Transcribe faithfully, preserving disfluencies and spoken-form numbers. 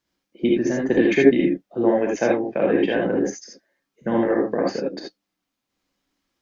He presented a tribute, along with several fellow journalists, in honor of Rossett.